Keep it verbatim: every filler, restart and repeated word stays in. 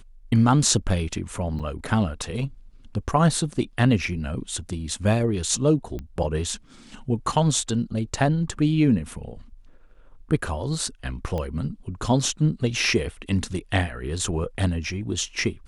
Emancipated from locality, the price of the energy notes of these various local bodies would constantly tend to be uniform, because employment would constantly shift into the areas where energy was cheap.